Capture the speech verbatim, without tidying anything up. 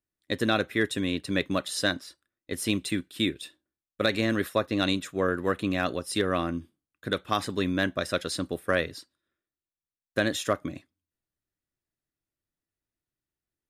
It did not appear to me to make much sense. It seemed too cute. But I began reflecting on each word, working out what Ciarán could have possibly meant by such a simple phrase. Then it struck me.